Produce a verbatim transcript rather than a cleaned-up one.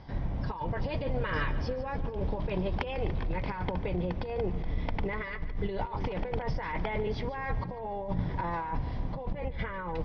ของประเทศเดนมาร์กชื่อว่ากรุงโคเปนเฮเกนนะคะโคเปนเฮเกนนะคะหรือออกเสียงเป็นภาษาดานิชว่าโคโคเปนเฮา